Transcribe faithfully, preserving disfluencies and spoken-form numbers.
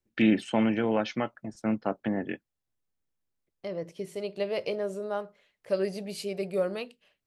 Bir sonuca ulaşmak insanı tatmin ediyor. Evet, kesinlikle ve en azından kalıcı bir şey de görmek